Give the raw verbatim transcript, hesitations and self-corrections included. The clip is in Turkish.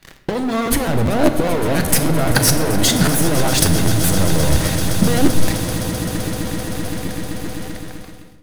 O mavi araba doğal olarak tırın arkasında olduğu için hızlı yavaştı benim hızına doğru. Ben